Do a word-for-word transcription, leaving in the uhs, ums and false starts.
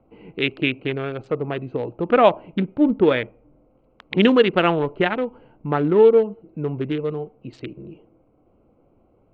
e che, che non era stato mai risolto. Però il punto è, i numeri parlavano chiaro, ma loro non vedevano i segni.